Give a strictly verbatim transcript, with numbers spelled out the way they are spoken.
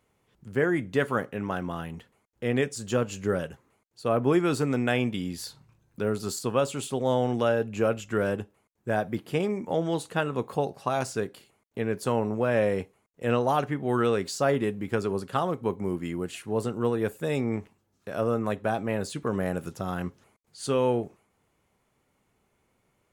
very different in my mind, and it's Judge Dredd. So I believe it was in the nineties. There was a Sylvester Stallone-led Judge Dredd that became almost kind of a cult classic in its own way. And a lot of people were really excited because it was a comic book movie, which wasn't really a thing other than like Batman and Superman at the time. So